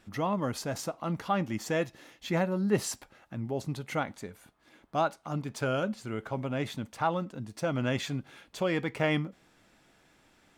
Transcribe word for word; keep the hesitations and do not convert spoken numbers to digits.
Drama assessor unkindly said she had a lisp and wasn't attractive. But undeterred, through a combination of talent and determination, Toyah became